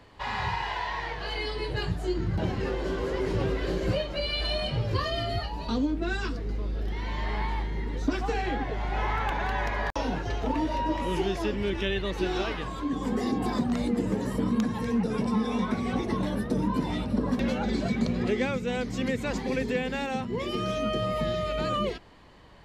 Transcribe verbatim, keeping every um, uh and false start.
Allez, on est parti. À vos marques. Partez. Bon, je vais essayer de me caler dans cette vague. Les gars, vous avez un petit message pour les D N A là?